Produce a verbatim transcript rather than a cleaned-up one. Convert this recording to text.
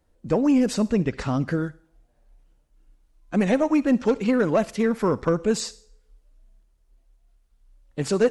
Don't we have something to conquer? I mean, haven't we been put here and left here for a purpose? And so that